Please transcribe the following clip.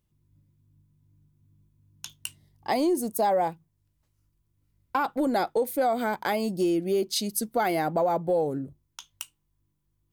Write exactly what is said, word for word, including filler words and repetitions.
Anyị zụtara akpụ na ofe ọha anyị ga-eri echi tupu anyị agbawa bọọlụ.